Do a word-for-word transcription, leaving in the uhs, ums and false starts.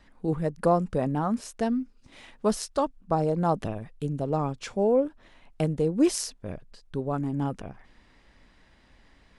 who had gone to announce them, was stopped by another in the large hall, and they whispered to one another.